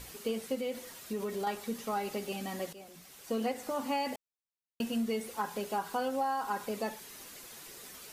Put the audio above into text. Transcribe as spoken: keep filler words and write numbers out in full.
you tasted it, you would like to try it again and again. So let's go ahead making this atte ka halwa, atte ka